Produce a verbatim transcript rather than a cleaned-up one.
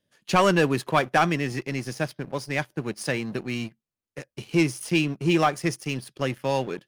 Challoner was quite damning in his, in his assessment, wasn't he, afterwards, saying that we, his team, he likes his teams to play forward.